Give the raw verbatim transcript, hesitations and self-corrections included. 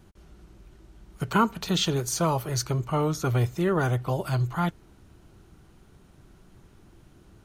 The competition itself is composed of a theoretical and practical